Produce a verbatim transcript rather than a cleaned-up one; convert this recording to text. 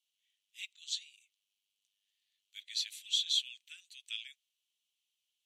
È così, perché se fosse soltanto talentuoso